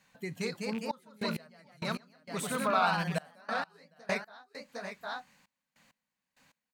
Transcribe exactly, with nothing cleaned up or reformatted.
थे उनको सुनने जाते थे हम, उसमें बड़ा आनंद आता है। एक तरह का